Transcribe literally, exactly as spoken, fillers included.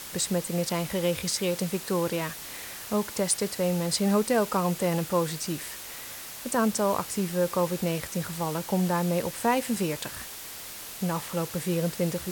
besmettingen zijn geregistreerd in Victoria. Ook testen twee mensen in hotelquarantaine positief. Het aantal actieve covid negentien gevallen komt daarmee op vijfenveertig. In de afgelopen vierentwintig